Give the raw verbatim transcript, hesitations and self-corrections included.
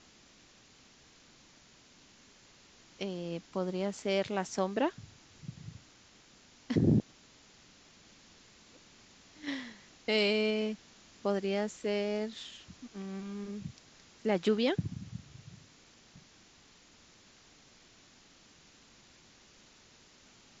Eh, podría ser la sombra. Eh, podría ser mm, la lluvia.